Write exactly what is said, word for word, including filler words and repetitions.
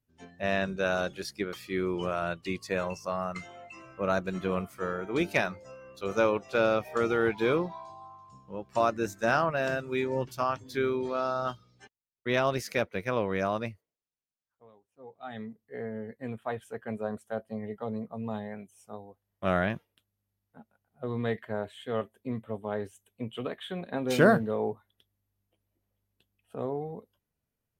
and uh, just give a few uh, details on what I've been doing for the weekend. So without uh, further ado, we'll pod this down and we will talk to uh, Reality Skeptic. Hello, Reality. Hello. So I'm uh, in five seconds. I'm starting recording on my end. So all right, I will make a short improvised introduction and then sure. we'll go. So